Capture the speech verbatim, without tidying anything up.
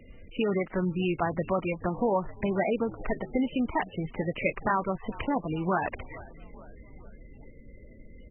Shielded from view by the body of the horse, they were able to put the finishing touches to the trick Valdos had cleverly worked.